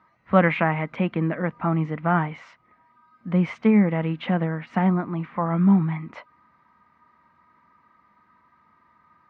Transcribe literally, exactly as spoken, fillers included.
Fluttershy had taken the Earth Pony's advice. They stared at each other silently for a moment.